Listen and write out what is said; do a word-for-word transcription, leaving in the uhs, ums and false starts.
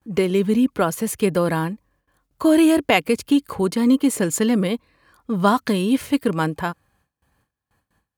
Delivery process کے دوران courier package کے کھو جانے کے سلسلے میں واقعی فکر مند تھا۔